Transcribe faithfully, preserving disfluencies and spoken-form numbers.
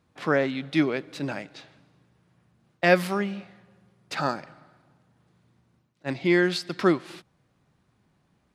pray you do it tonight. Every time. And here's the proof.